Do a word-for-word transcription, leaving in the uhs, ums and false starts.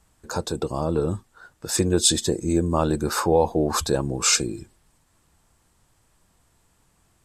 Kathedrale befindet sich der ehemalige Vorhof der Moschee.